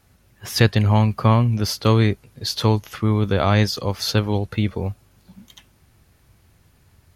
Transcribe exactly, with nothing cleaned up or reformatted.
Set in Hong Kong, the story is told through the eyes of several people.